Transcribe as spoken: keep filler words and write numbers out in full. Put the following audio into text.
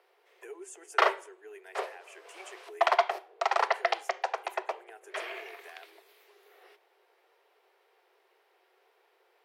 those sorts of things are really nice to have strategically, because if you're going out to dinner with them,